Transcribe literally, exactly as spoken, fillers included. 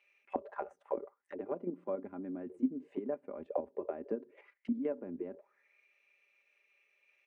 Podcast-Folge. In der heutigen Folge haben wir mal sieben Fehler für euch aufbereitet, die ihr beim Wert